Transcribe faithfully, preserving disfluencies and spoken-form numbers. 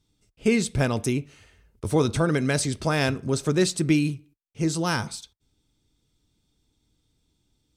His penalty before the tournament, Messi's plan was for this to be his last.